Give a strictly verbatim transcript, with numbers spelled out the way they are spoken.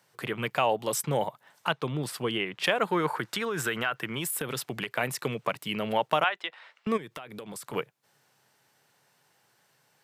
керівника обласного, а тому своєю чергою хотіли зайняти місце в республіканському партійному апараті, ну і так до Москви.